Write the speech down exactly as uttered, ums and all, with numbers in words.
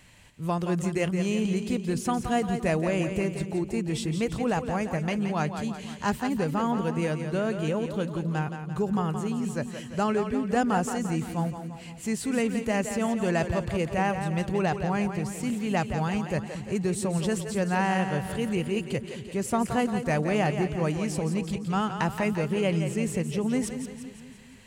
Vendredi dernier, l'équipe de Centraide Outaouais était du côté de chez Métro Lapointe à Maniwaki afin de vendre des hot dogs et autres gourma- gourmandises dans le but d'amasser des fonds. C'est sous l'invitation de la propriétaire du Métro Lapointe, Sylvie Lapointe, et de son gestionnaire Frédéric que Centraide Outaouais a déployé son équipement afin de réaliser cette journée spéciale.